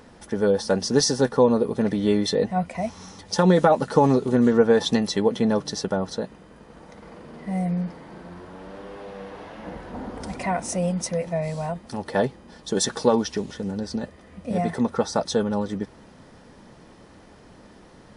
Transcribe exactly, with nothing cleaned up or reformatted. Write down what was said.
reverse then. So this is the corner that we're going to be using. Okay. Tell me about the corner that we're going to be reversing into. What do you notice about it? Um, I can't see into it very well. Okay. So it's a closed junction then, isn't it? Yeah. Have you come across that terminology before?